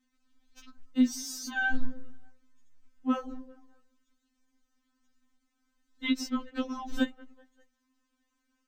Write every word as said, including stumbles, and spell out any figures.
It's, uh, well, it's not a good whole thing.